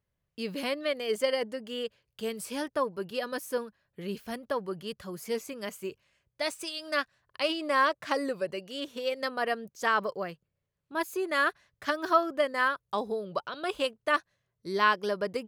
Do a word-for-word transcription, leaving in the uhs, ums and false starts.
event manager ꯑꯗꯨꯒꯤ cancel ꯇꯧꯕꯒꯤ ꯑꯃꯁꯨꯡ ꯔꯤꯐꯟ ꯇꯧꯕꯒꯤ ꯊꯧꯁꯤꯜꯁꯤꯡ ꯑꯁꯤ ꯇꯁꯦꯡꯅ ꯑꯩꯅ ꯈꯜꯂꯨꯕꯗꯒꯤ ꯍꯦꯟꯅ ꯃꯔꯝ ꯆꯥꯕ ꯑꯣꯏ, ꯃꯁꯤꯅ ꯈꯪꯍꯧꯗꯅ ꯑꯍꯣꯡꯕ ꯑꯃꯍꯦꯛꯇ ꯂꯥꯛꯂꯕꯗꯒꯤ